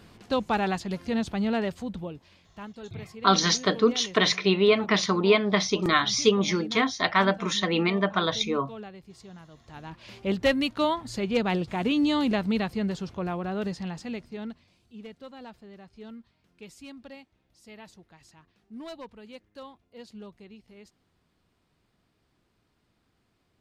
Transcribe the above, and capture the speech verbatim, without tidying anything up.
para la selección española de fútbol. Els estatuts prescrivien que s'haurien d'assignar cinc jutges a cada procediment d'apel·lació. El técnico se lleva el cariño y la admiración de sus colaboradores en la selección y de toda la federación, que siempre será su casa. Nuevo proyecto es lo que dice este.